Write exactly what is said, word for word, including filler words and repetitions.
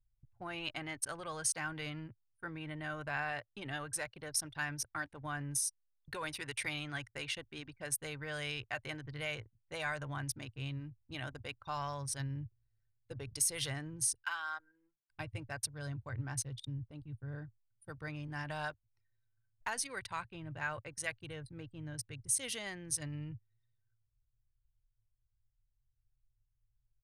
point, and it's a little astounding for me to know that, you know, executives sometimes aren't the ones going through the training like they should be because they really, at the end of the day, they are the ones making, you know, the big calls and the big decisions. Um, I think that's a really important message, and thank you for for bringing that up. As you were talking about executives making those big decisions and